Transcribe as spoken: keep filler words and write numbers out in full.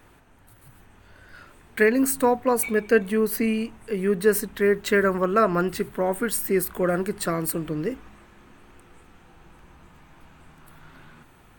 Trailing stop loss method చూసి use చేసి trade చేయడం వల్ల మంచి ప్రాఫిట్స్ తీసుకోవడానికి ఛాన్స్ ఉంటుంది.